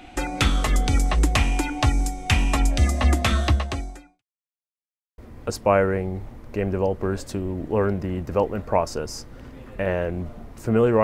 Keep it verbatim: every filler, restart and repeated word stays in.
Aspiring game developers to learn the development process and familiarize